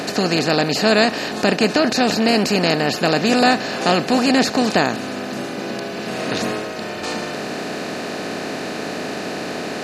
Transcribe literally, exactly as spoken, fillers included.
estudis de l'emissora perquè tots els nens i nenes de la vila el puguin escoltar.